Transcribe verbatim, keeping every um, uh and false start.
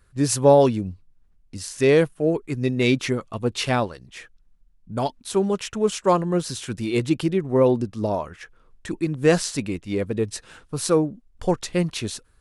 This volume is therefore in the nature of a challenge, not so much to astronomers as to the educated world at large, to investigate the evidence for so portentous